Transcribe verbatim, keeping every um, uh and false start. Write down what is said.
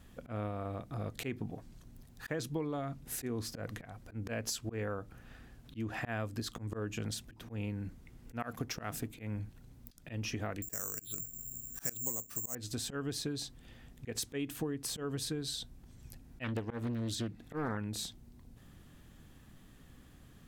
uh, uh, capable. Hezbollah fills that gap, and that's where you have this convergence between narco trafficking and jihadi terrorism. Hezbollah provides the services, gets paid for its services, and the revenues it earns